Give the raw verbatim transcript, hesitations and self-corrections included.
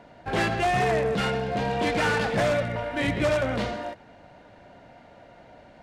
Today, you gotta hurt me, girl.